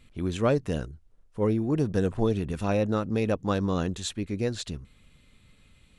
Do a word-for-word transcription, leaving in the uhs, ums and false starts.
He was right then, for he would have been appointed if I had not made up my mind to speak against him.